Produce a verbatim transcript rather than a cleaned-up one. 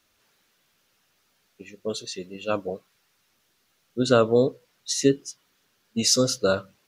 Et je pense que c'est déjà bon. Nous avons cette licence-là